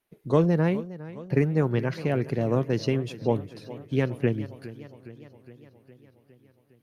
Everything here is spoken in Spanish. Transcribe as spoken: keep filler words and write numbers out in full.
GoldenEye rinde homenaje al creador de James Bond, Ian Fleming.